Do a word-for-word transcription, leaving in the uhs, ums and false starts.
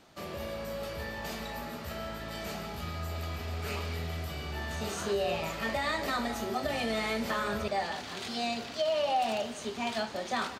谢谢。好的，那我们请工作人员帮这个旁边耶一起拍个合照。